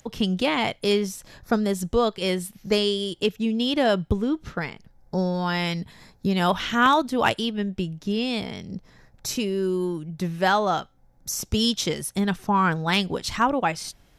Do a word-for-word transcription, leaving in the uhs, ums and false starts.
can get is from this book is they, if you need a blueprint on, you know, how do I even begin to develop speeches in a foreign language? How do I